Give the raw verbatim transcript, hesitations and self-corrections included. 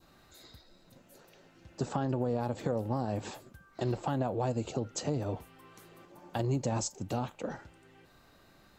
To find a way out of here alive, and to find out why they killed Teo, I need to ask the doctor.